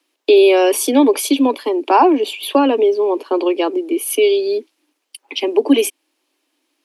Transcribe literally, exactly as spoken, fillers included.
Et euh, sinon, donc si je m'entraîne pas, je suis soit à la maison en train de regarder des séries. J'aime beaucoup les